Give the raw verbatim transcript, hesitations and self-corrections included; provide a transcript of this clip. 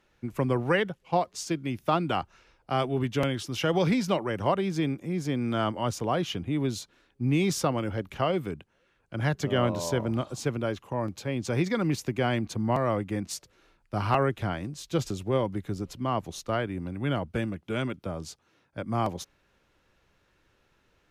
from the red hot Sydney Thunder uh, will be joining us on the show. Well, he's not red hot. He's in he's in um, isolation. He was near someone who had COVID and had to go oh. into seven seven days quarantine. So he's going to miss the game tomorrow against the Hurricanes just as well because it's Marvel Stadium, and we know what Ben McDermott does at Marvel.